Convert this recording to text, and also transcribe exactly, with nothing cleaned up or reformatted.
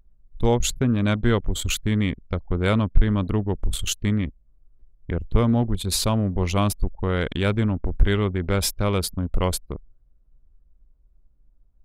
to opštenje ne biva po suštini, tako da jedno prima drugo po suštini, jer to je moguće samo u božanstvu koje je jedino po prirodi beztelesno i prosto.